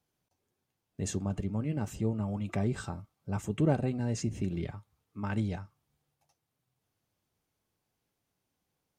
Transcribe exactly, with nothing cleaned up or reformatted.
De su matrimonio nació una única hija, la futura reina de Sicilia, María.